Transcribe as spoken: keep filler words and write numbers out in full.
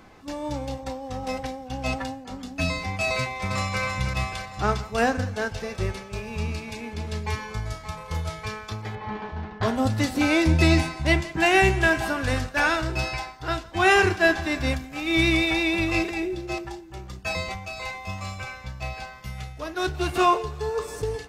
Acuérdate de mí cuando te sientes en plena soledad. Acuérdate de mí cuando tus ojos se